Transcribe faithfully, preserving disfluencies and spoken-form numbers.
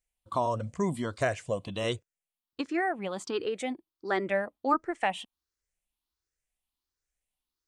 Call and improve your cash flow today. If you're a real estate agent, lender, or professional,